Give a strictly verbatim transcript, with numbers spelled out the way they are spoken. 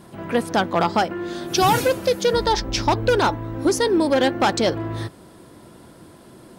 গ্রেফতার করা হয়। চরবৃত্তির জন্য তার ছদ্মনাম হোসেন মুবারক পাটেল।